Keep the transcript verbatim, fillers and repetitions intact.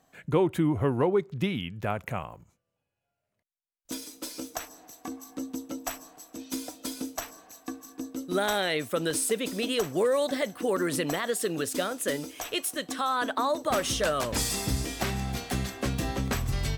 Go to heroic deed dot com. Live from the Civic Media World Headquarters in Madison, Wisconsin, it's the Todd Albaugh Show.